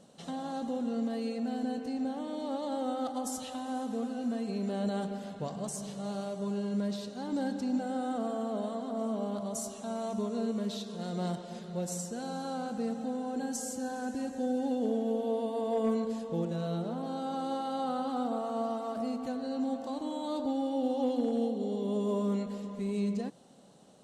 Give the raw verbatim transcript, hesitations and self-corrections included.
أصحاب الميمنة ما أصحاب الميمنة وأصحاب المشأمة ما أصحاب المشأمة والسابقون السابقون أولئك المقربون في جنة